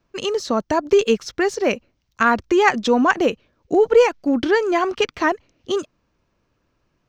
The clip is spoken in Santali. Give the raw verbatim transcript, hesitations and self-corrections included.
ᱤᱧ ᱥᱚᱛᱟᱵᱫᱤ ᱮᱠᱥᱯᱨᱮᱥ ᱨᱮ ᱟᱹᱲᱛᱤᱭᱟᱜ ᱡᱚᱢᱟᱜ ᱨᱮ ᱩᱯ ᱨᱮᱭᱟᱜ ᱠᱩᱴᱨᱟᱹᱧ ᱧᱟᱢ ᱠᱮᱫ ᱠᱷᱟᱱ ᱤᱧ